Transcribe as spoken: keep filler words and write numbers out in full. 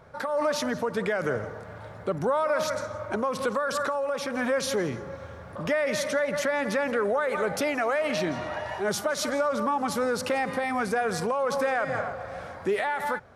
Coalition we put together, the broadest and most diverse coalition in history. Gay, straight, transgender, white, Latino, Asian, and especially for those moments when this campaign was at its lowest ebb, the African